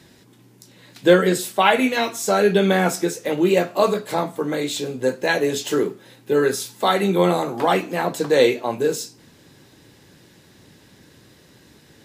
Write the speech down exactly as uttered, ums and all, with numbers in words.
There is fighting outside of Damascus, and we have other confirmation that that is true. There is fighting going on right now today on this